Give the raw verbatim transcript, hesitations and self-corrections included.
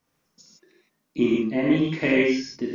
In any case, the